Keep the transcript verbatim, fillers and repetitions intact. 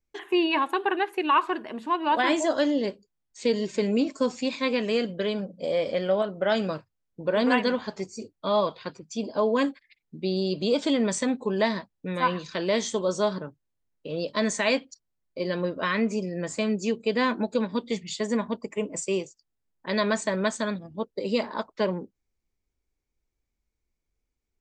نفسي هصبر نفسي العشر دقايق، مش هما بيبقوا عشر وعايزه دقايق. اقول لك، في ال- في الميك اب في حاجه اللي هي البريم، آه، اللي هو البرايمر. البرايمر ده البرايمر. لو حطيتيه اه حطيتيه الاول، بي بيقفل المسام كلها، ما صح. يخليهاش تبقى ظاهره. يعني انا ساعات لما يبقى عندي المسام دي وكده، ممكن ما احطش، مش لازم احط كريم اساس. انا مثلا مثلا هحط هي اكتر